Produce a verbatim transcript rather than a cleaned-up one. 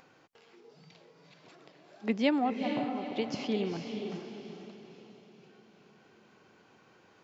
где можно посмотреть фильмы